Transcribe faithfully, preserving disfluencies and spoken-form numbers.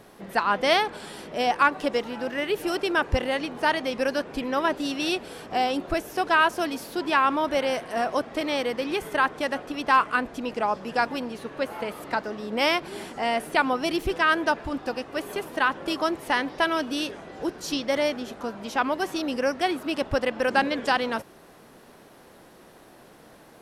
Eh, anche per ridurre i rifiuti, ma per realizzare dei prodotti innovativi. Eh, in questo caso li studiamo per eh, ottenere degli estratti ad attività antimicrobica, quindi su queste scatoline eh, stiamo verificando appunto che questi estratti consentano di uccidere, diciamo così, microrganismi che potrebbero danneggiare i nostri